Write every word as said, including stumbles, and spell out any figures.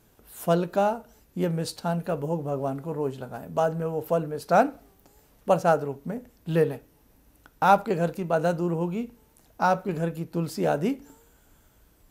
फल का या मिष्ठान का भोग भगवान को रोज़ लगाएं, बाद में वो फल मिष्ठान प्रसाद रूप में ले लें। आपके घर की बाधा दूर होगी, आपके घर की तुलसी आदि